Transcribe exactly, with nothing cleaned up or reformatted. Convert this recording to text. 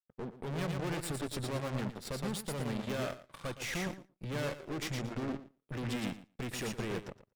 У меня борются вот эти два момента. С одной стороны, я хочу, я очень люблю людей при всем при этом.